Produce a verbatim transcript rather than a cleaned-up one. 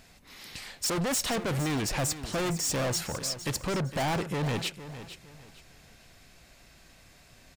So this type of news has plagued Salesforce. It's put a bad image